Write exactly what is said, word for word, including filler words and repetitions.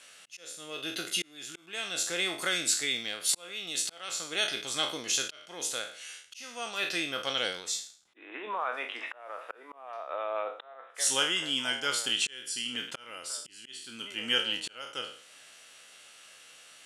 частного детектива из Любляны, скорее украинское имя. В Словении с Тарасом вряд ли познакомишься так просто. Чем вам это имя понравилось? В Словении иногда встречается имя Тарас. Известен, например, литератор